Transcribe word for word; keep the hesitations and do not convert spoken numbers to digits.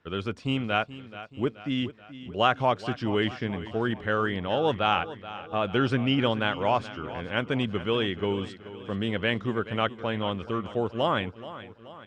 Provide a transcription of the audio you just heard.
There's a team that, with the Blackhawks situation and Corey Perry and all of that, uh, there's a need on that roster. And Anthony Beauvillier goes from being a Vancouver Canuck playing on the third, fourth line